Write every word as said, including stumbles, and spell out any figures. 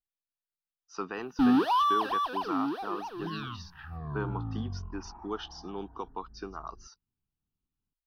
Savens vegn il stuiu refusat dals giavischs per motivs dils cuosts nunproporziunals.